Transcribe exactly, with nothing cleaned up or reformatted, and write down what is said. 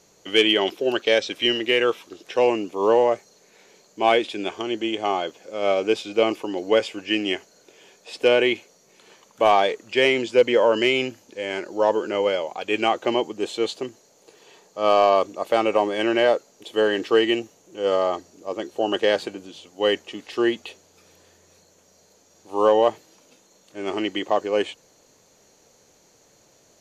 video on formic acid fumigator for controlling varroa mites in the honeybee hive. Uh, this is done from a West Virginia study by James W. Armin and Robert Noel. I did not come up with this system. Uh, I found it on the internet. It's very intriguing. Uh, I think formic acid is a way to treat varroa in the honeybee population.